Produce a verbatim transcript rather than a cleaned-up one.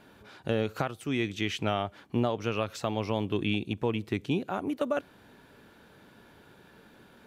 harcuje gdzieś na, na obrzeżach samorządu i, i polityki, a mi to bardziej